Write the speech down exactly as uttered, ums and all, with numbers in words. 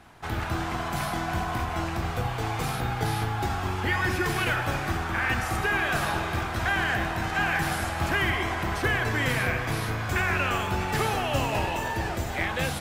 Here is your winner, and still N X T champion, Adam Cole. And this